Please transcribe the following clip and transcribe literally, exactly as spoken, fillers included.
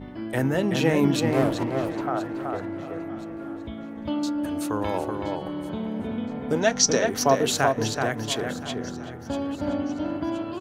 And then James, James knows and for all. For all. The next day, the next Father day, sat in his deck chair. chair.